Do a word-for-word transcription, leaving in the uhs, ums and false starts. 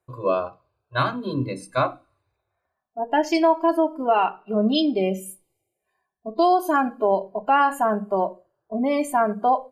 僕は何人ですか？私の家族はよにんです。お父さんとお母さんとお姉さんと